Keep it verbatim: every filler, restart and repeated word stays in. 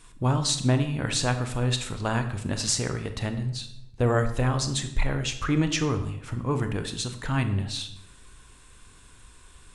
Whilst many are sacrificed for lack of necessary attendance, there are thousands who perish prematurely from overdoses of kindness.